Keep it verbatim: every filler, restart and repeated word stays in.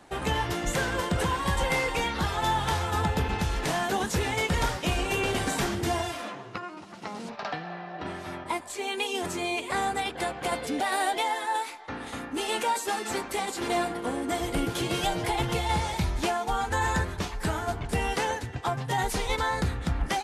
아침이 오지 않을 것 같은 밤이야. 네가 손짓해주면 오늘을 기억할게. 영원한 것들은 없다지만